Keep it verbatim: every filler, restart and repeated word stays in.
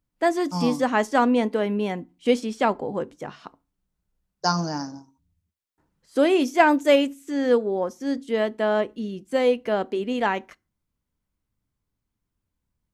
但是其实还是要面对面、哦、学习效果会比较好。当然了。所以像这一次我是觉得以这个比例来看